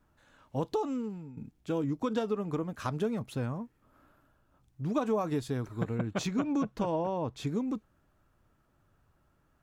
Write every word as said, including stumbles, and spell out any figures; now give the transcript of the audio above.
어떤 저 유권자들은 그러면 감정이 없어요. 누가 좋아하겠어요, 그거를. 지금부터 지금부터